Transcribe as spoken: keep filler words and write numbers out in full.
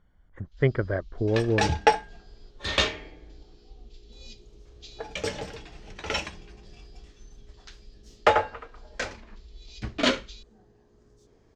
And think of that poor woman.